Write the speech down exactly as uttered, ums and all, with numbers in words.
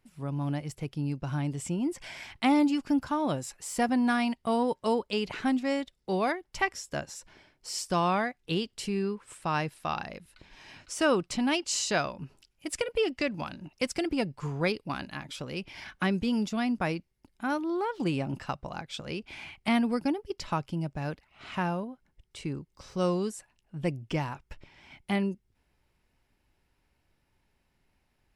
Ramona is taking you behind the scenes. And you can call us seven nine zero, zero eight hundred or text us star eight two five five. So tonight's show, it's going to be a good one. It's going to be a great one, actually. I'm being joined by a lovely young couple, actually. And we're going to be talking about how to close the gap. And